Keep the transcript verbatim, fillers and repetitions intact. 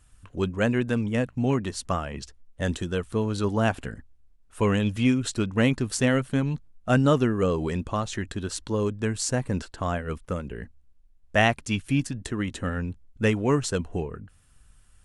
would render them yet more despised, and to their foes a laughter. For in view stood ranked of seraphim, another row in posture to explode their second tire of thunder. Back defeated to return, they worse abhorred.